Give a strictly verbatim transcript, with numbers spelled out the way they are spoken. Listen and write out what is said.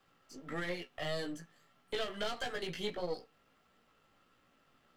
great, and, you know, not that many people